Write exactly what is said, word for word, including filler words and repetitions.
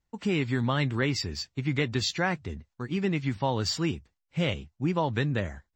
Okay if your mind races, if you get distracted, or even if you fall asleep. Hey, we've all been there.